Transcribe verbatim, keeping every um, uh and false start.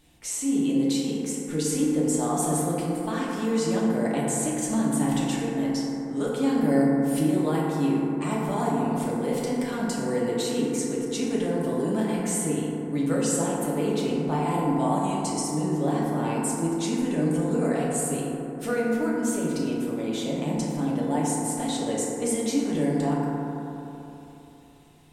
C in the cheeks perceive themselves as looking five years younger and six months after treatment. Look younger, feel like you. Add volume for lift and contour in the cheeks with Juvederm Voluma X C. Reverse signs of aging by adding volume to smooth laugh lines with Juvederm Volure X C. For important safety information and to find a licensed specialist, visit Juvederm dot com.